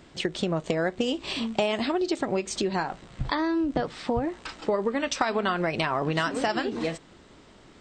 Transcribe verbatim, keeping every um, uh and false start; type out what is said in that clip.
through chemotherapy. Mm-hmm. And how many different wigs do you have? Um, about four. Four. We're going to try one on right now. Are we not seven? Yes.